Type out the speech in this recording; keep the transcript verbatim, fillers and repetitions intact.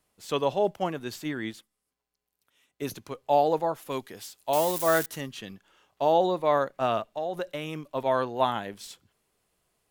So the whole point of this series is to put all of our focus, all of our attention, all of our, uh, all the aim of our lives